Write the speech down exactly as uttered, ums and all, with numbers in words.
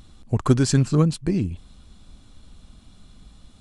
What could this influence be?